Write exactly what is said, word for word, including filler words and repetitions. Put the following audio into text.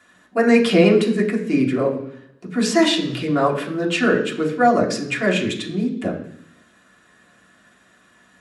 When they came to the cathedral, the procession came out from the church with relics and treasures to meet them.